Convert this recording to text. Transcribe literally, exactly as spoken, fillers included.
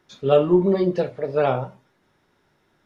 L'alumne interpretarà